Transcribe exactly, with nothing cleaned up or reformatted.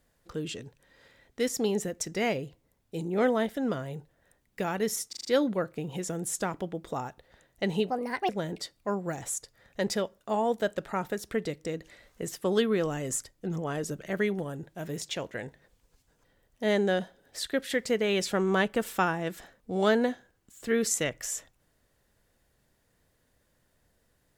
Conclusion. This means that today, in your life and mine, God is still working his unstoppable plot, and he will not relent or rest until all that the prophets predicted is fully realized in the lives of every one of his children. And the scripture today is from Micah five, one through six.